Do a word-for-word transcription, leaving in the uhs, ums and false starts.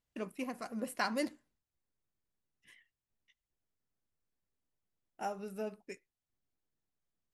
اشرب فيها فبستعملها. اه بالظبط.